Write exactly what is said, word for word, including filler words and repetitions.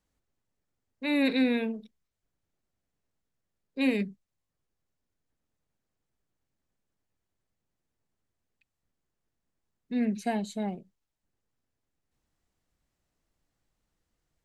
อืมอืมอืมอืมใช่ใช่